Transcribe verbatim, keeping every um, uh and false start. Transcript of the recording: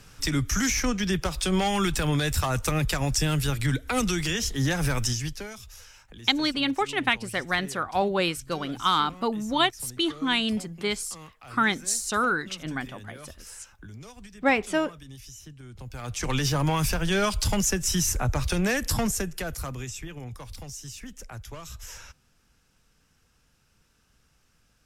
C'est le plus chaud du département. Le thermomètre a atteint quarante et un virgule un degrés hier vers dix-huit heures. Emily, the unfortunate fact is that rents are always going up, but what's behind this current surge in rental prices? Right, so a bénéficié de températures légèrement inférieures, trente-sept virgule six à Parthenay, trente-sept virgule quatre à Bressuire ou encore trente-six virgule huit à Thouars.